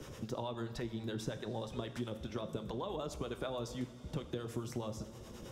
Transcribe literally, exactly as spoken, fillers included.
Auburn taking their second loss might be enough to drop them below us, but if L S U took their first loss